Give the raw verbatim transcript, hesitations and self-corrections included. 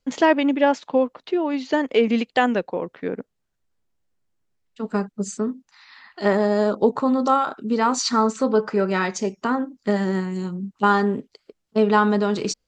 Hisler beni biraz korkutuyor. O yüzden evlilikten de korkuyorum. Çok haklısın. Eee, o konuda biraz şansa bakıyor gerçekten. Eee, ben evlenmeden önce